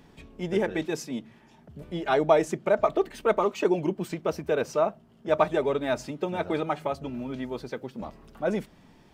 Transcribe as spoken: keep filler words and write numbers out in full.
E de repente, assim, e aí o Bahia se preparou, tanto que se preparou que chegou um grupo cinco para se interessar, e a partir de agora não é assim, então não é a coisa mais fácil do mundo de você se acostumar. Mas enfim.